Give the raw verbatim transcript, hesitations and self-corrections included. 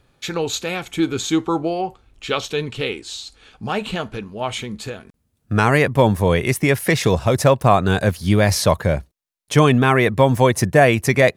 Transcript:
National staff to the Super Bowl, just in case. Mike Hemp in Washington. Marriott Bonvoy is the official hotel partner of U S Soccer. Join Marriott Bonvoy today to get